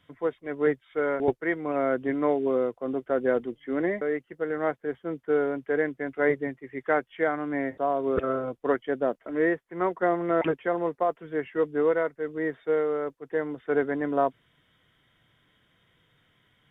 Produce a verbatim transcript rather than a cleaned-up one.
Am fost nevoiți să oprim din nou conducta de aducțiune. Echipele noastre sunt în teren pentru a identifica ce anume s-a procedat. Noi estimăm că în cel mult patruzeci și opt de ore ar trebui să putem să revenim la